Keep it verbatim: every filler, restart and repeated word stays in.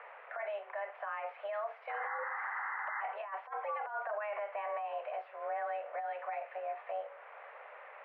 pretty good size heels to them. But yeah, something about the way that they're made is really, really great for your feet.